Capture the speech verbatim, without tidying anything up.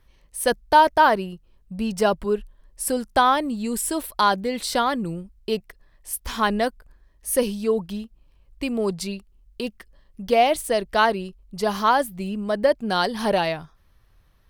ਸੱਤਾਧਾਰੀ ਬੀਜਾਪੁਰ ਸੁਲਤਾਨ ਯੂਸੁਫ ਆਦਿਲ ਸ਼ਾਹ ਨੂੰ ਇੱਕ ਸਥਾਨਕ ਸਹਿਯੋਗੀ ਤਿਮੋਜੀ, ਇੱਕ ਗੈਰ ਸਰਕਾਰੀ ਜਹਾਜ਼ ਦੀ ਮਦਦ ਨਾਲ ਹਰਾਇਆ।